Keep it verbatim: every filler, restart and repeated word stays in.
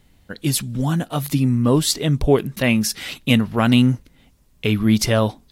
is one of the most important things in running a retail